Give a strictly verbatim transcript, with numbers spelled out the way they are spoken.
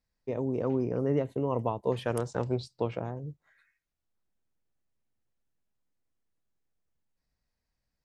أوي أوي الأغنية دي ألفين وأربعتاشر مثلا ألفين وستاشر يعني.